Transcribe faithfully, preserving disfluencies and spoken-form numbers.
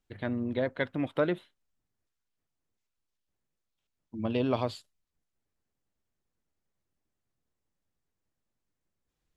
كان جايب كارت مختلف. امال ايه اللي حصل؟